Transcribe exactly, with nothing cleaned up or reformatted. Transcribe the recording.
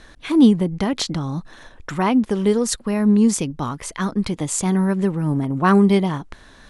Henny the Dutch doll dragged the little square music box out into the center of the room and wound it up.